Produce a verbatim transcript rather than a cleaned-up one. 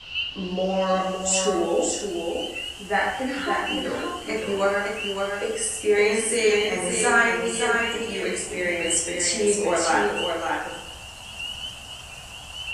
more tool, tool that can help you if you are if you are experiencing anxiety, anxiety if you experience fatigue or lack or lack of